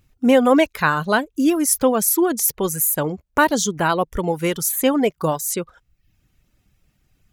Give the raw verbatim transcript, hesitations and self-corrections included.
Meu nome é Carla e eu estou à sua disposição para ajudá-lo a promover o seu negócio